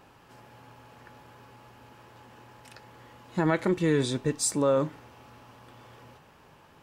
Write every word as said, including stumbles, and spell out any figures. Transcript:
Yeah, my computer's a bit slow.